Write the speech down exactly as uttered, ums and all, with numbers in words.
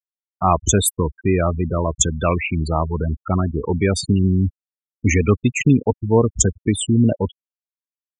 A přesto F I A vydala před dalším závodem v Kanadě objasnění, že dotyčný otvor předpisům neodpovídá.